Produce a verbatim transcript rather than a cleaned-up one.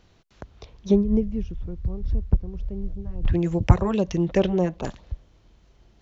Я ненавижу свой планшет, потому что не знает у него пароль от интернета.